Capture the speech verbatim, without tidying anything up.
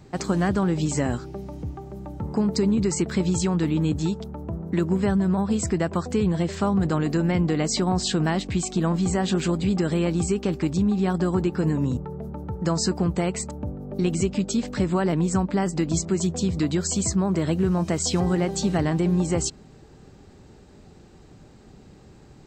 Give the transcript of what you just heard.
patronat dans le viseur. Compte tenu de ces prévisions de l'Unédic, le gouvernement risque d'apporter une réforme dans le domaine de l'assurance chômage puisqu'il envisage aujourd'hui de réaliser quelques dix milliards d'euros d'économies. Dans ce contexte, l'exécutif prévoit la mise en place de dispositifs de durcissement des réglementations relatives à l'indemnisation